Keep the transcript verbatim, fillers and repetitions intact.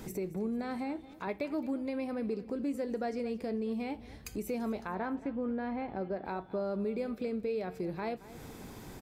इसे भूनना है। आटे को भूनने में हमें बिल्कुल भी जल्दबाजी नहीं करनी है, इसे हमें आराम से भूनना है। अगर आप मीडियम फ्लेम पे या फिर हाई